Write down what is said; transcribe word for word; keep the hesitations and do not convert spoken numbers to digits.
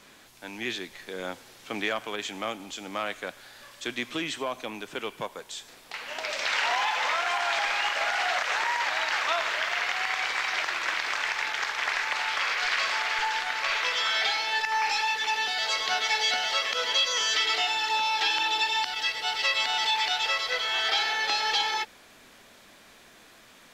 and music uh, from the Appalachian Mountains in America. So do you please welcome the Fiddle Puppets.